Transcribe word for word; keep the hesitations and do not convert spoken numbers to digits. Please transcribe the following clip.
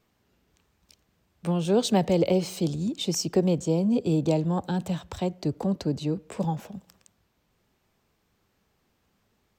Bonjour, je m'appelle Eve Fely, je suis comédienne et également interprète de contes audio pour enfants.